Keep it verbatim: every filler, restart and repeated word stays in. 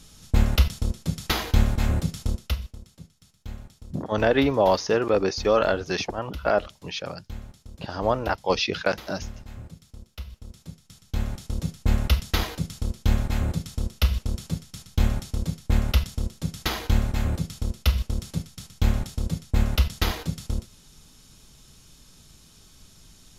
هنری معاصر و بسیار ارزشمند خلق می شود که همان نقاشی خط است.